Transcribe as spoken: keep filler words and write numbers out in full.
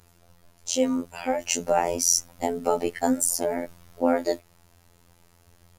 Jim Hurtubise and Bobby Unser were the